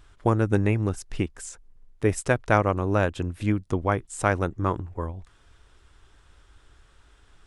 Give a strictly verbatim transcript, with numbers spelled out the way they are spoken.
one of the nameless peaks, they stepped out on a ledge and viewed the white, silent mountain world.